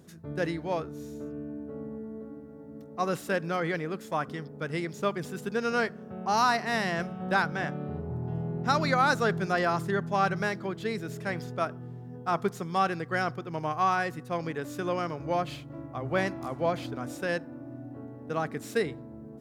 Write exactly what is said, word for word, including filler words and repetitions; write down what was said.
that he was. Others said, no, he only looks like him, but he himself insisted, no, no, no, I am that man. How were your eyes open, they asked. He replied, a man called Jesus came, spat, uh, put some mud in the ground, put them on my eyes. He told me to Siloam and wash. I went, I washed, and I said that I could see.